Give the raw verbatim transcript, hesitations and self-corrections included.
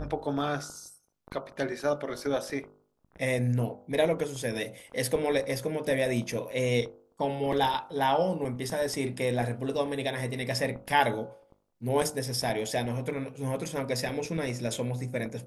un poco más capitalizada, por decirlo así. Eh, no, mira lo que sucede. Es como, le- es como te había dicho, eh, como la, la ONU empieza a decir que la República Dominicana se tiene que hacer cargo, no es necesario. O sea, nosotros, nosotros aunque seamos una isla, somos diferentes